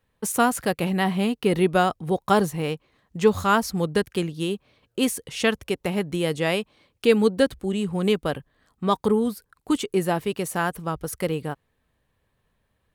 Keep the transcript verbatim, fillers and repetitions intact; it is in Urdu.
قصاص کا کہنا ہے کہ ربا وہ قرض ہے جو خاص مدت کے لیے اس شرط کے تحت دیا جائے کہ مدت پوری ہونے پر مقروض کچھ اضافے کے ساتھ واپس کرے گا۔